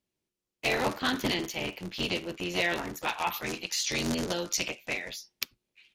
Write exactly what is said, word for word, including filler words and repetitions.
Aero Continente competed with these airlines by offering extremely low ticket fares.